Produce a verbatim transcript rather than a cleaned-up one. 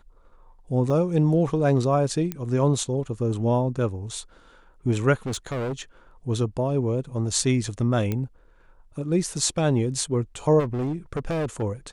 Although in mortal anxiety of the onslaught of those wild devils, whose reckless courage was a byword on the seas of the main, at least the Spaniards were tolerably prepared for it,